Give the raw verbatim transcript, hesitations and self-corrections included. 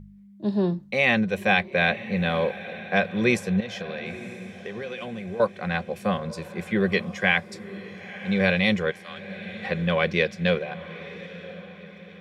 Mm-hmm. And the fact that, you know, at least initially, they really only worked on Apple phones. If, if you were getting tracked and you had an Android phone, you had no idea to know that.